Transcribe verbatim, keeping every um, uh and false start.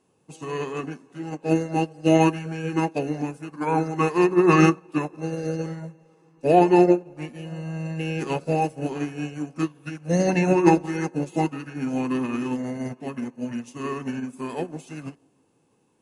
سنأتي قوم الظالمين قوم فرعون ألا يتقون قال رب إني أخاف أن يكذبون ويضيق صدري ولا ينطلق لساني فأرسل